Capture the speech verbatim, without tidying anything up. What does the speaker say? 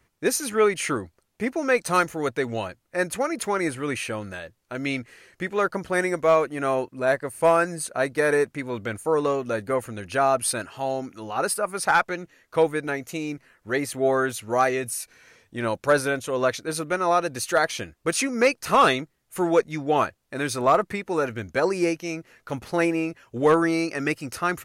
This is really true. People make time for what they want, and twenty twenty has really shown that. I mean, people are complaining about, you know, lack of funds. I get it. People have been furloughed, let go from their jobs, sent home. A lot of stuff has happened. covid nineteen, race wars, riots, you know, presidential election. There's been a lot of distraction. But you make time for what you want. And there's a lot of people that have been belly aching, complaining, worrying, and making time